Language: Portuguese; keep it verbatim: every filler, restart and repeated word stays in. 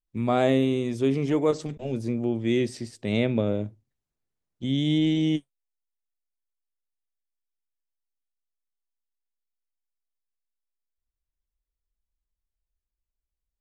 Mas hoje em dia eu gosto muito de desenvolver sistema e